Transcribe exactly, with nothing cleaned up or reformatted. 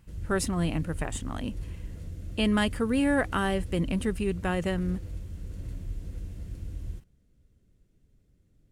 personally and professionally. In my career, I've been interviewed by them